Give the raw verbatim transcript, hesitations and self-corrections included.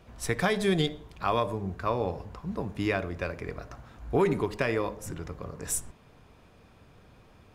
世界中に阿波文化をどんどん ピーアール をいただければと大いにご期待をするところです。